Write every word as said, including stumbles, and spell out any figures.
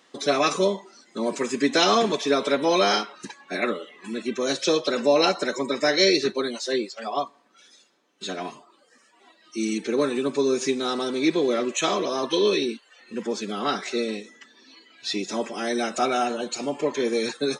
Abajo, nos hemos precipitado, hemos tirado tres bolas. Claro, un equipo de estos, tres bolas, tres contraataques y se ponen a seis. Se ha acabado. Y se ha acabado. Y, pero bueno, yo no puedo decir nada más de mi equipo porque ha luchado, lo ha dado todo y, y no puedo decir nada más. Es que si estamos en la tabla, estamos porque de,